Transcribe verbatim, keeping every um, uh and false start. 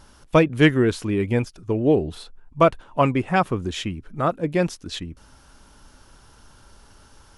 Fight vigorously against the wolves, but on behalf of the sheep, not against the sheep.